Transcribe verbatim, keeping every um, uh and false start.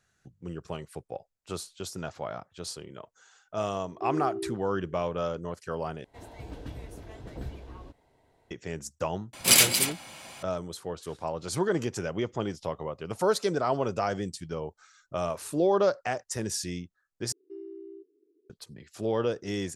when you're playing football. Just just an F Y I, just so you know. Um, I'm not too worried about uh, North Carolina. Fans dumb, essentially, um, was forced to apologize. We're going to get to that. We have plenty to talk about there. The first game that I want to dive into, though, uh, Florida at Tennessee. This to me, Florida is